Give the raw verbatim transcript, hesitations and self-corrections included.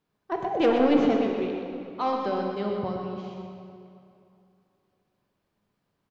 I think they always have it red. All the nail polish.